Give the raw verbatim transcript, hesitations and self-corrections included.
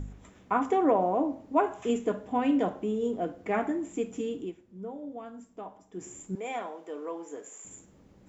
After all, what is the point of being a garden city if no one stops to smell the roses?